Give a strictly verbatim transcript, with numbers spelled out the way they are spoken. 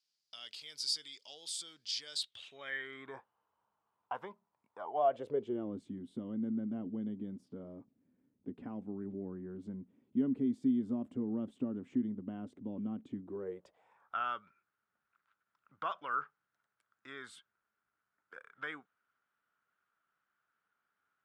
Uh, Kansas City also just played, I think, well, I just mentioned L S U, so, and then, then that win against uh, the Cavalry Warriors. And U M K C is off to a rough start of shooting the basketball, not too great. Um, Butler is, they,